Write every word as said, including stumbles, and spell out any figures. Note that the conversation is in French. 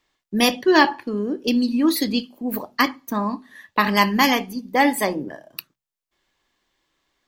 Mais peu à peu, Emilio se découvre atteint par la maladie d'Alzheimer.